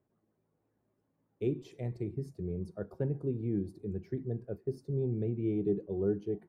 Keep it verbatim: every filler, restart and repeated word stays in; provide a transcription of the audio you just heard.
H antihistamines are clinically used in the treatment of histamine-mediated allergic